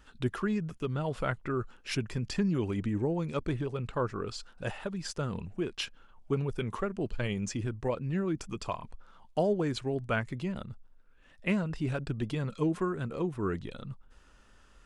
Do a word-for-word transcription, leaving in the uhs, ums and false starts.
decreed that the malefactor should continually be rolling up a hill in Tartarus a heavy stone which, when with incredible pains he had brought nearly to the top, always rolled back again, and he had to begin over and over again.